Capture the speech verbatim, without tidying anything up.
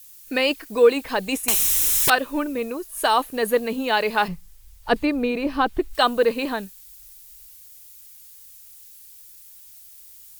ਮੈਂ ਇੱਕ ਗੋਲੀ ਖਾਧੀ ਸੀ ਪਰ ਹੁਣ ਮੈਨੂੰ ਸਾਫ਼ ਨਜ਼ਰ ਨਹੀਂ ਆ ਰਿਹਾ ਹੈ ਅਤੇ ਮੇਰੇ ਹੱਥ ਕੰਬ ਰਹੇ ਹਨ।